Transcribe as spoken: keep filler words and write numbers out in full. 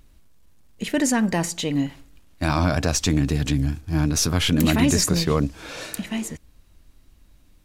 Ich würde sagen, das Jingle. Ja, das Jingle, der Jingle. Ja, das war schon immer die Diskussion. Ich weiß es.